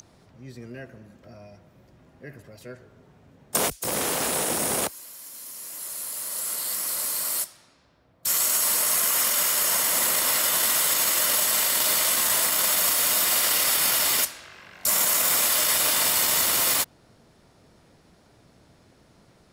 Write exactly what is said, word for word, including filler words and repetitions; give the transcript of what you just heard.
I'm using an air, com uh, air compressor.